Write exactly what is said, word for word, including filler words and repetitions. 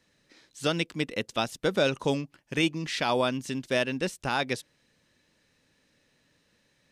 Sonnig mit etwas Bewölkung. Regenschauern sind während des Tages